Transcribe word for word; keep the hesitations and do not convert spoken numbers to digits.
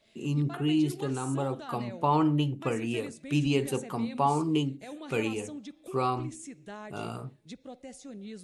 increase the number of compounding per year, periods of compounding per year from uh,